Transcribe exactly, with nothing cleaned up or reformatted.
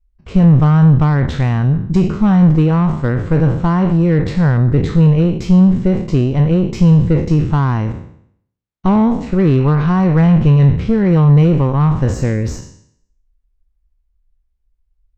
Kim von Bartram declined the offer for the five-year term between eighteen fifty and eighteen fifty-five. All three were high-ranking imperial naval officers.